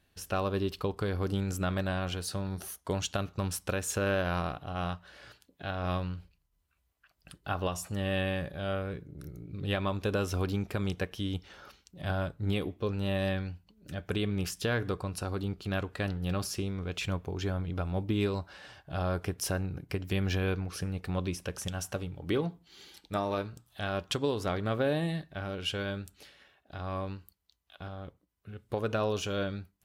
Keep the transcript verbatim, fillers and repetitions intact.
Stále vedieť, koľko je hodín, znamená, že som v konštantnom strese a, a, a, a vlastne ja mám teda s hodinkami taký neúplne príjemný vzťah, dokonca hodinky na ruke ani nenosím, väčšinou používam iba mobil, keď, sa, keď viem, že musím niekam odísť, tak si nastavím mobil. No ale čo bolo zaujímavé, že povedal, že